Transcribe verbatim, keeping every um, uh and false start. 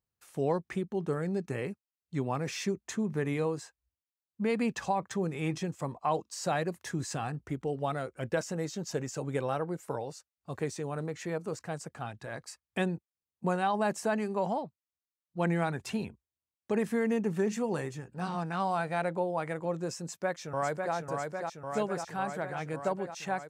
four people during the day. You want to shoot two videos. Maybe talk to an agent from outside of Tucson. People want a, a destination city, so we get a lot of referrals. Okay, so you want to make sure you have those kinds of contacts. And when all that's done, you can go home when you're on a team. But if you're an individual agent, no, no, I got to go, I got to go to this inspection, or I've got to fill this contract, I got to double check